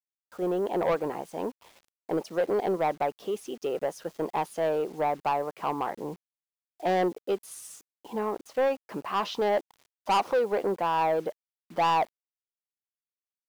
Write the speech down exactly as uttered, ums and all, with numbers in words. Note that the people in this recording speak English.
Cleaning and Organizing, and it's written and read by Casey Davis with an essay read by Raquel Martin. And it's, you know, it's very compassionate, thoughtfully written guide that